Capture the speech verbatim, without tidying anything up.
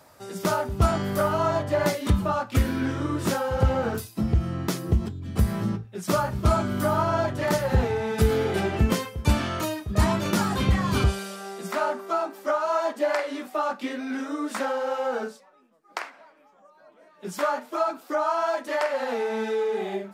It's Fuck Fuck Friday, you fucking losers. It's Fuck Fuck Friday. It's Fuck Fuck Friday, you fucking losers. It's Fuck Fuck Friday.